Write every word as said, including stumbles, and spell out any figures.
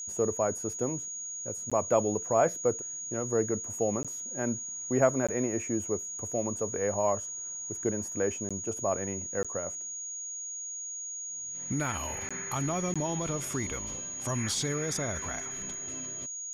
certified systems. That's about double the price, but you know, very good performance. And we haven't had any issues with performance of the A H R S with good installation in just about any aircraft. Now, another moment of freedom from Cirrus Aircraft.